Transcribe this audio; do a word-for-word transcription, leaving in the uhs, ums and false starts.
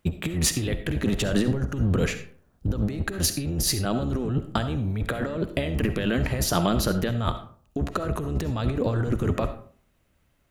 kids electric rechargeable toothbrush, the bakers in cinnamon role आनी मिकाडॉल एंट repellent हें सामान सद्या ना, उपकार करून तें मागीर ऑर्डर करपाक